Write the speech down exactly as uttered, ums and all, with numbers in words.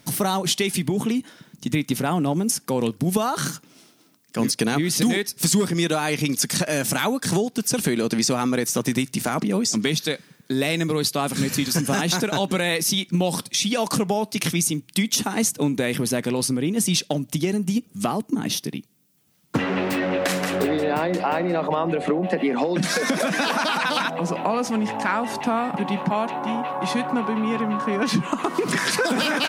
Frau Steffi Buchli, die dritte Frau namens Carole Bouvard. Ganz genau. Du, nicht. Versuchen wir da eigentlich eine Frauenquote zu erfüllen? Oder wieso haben wir jetzt da die dritte Frau bei uns? Am besten lehnen wir uns da einfach nicht aus dem Fenster. Aber äh, sie macht Skiakrobatik, wie es im Deutsch heisst. Und äh, ich würde sagen, hören wir rein. Sie ist amtierende Weltmeisterin. Eine, eine nach dem anderen Front hat ihr Holz. Also alles, was ich gekauft habe für die Party, ist heute noch bei mir im Kühlschrank.